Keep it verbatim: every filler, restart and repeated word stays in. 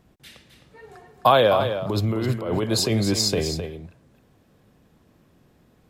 Aya was moved by witnessing this scene.